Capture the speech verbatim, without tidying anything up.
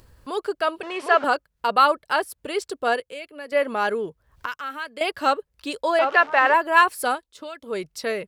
मुख्य कम्पनीसभक 'about us' पृष्ठ पर एक नजरि मारू आ अहाँ देखब कि ओ एकटा पैराग्राफसँ छोट होइत छै।